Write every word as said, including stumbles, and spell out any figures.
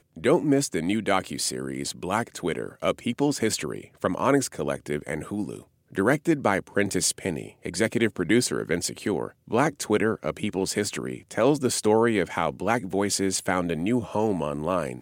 Don't miss the new docuseries Black Twitter, A People's History from Onyx Collective and Hulu. Directed by Prentice Penny, executive producer of Insecure, Black Twitter, A People's History tells the story of how Black voices found a new home online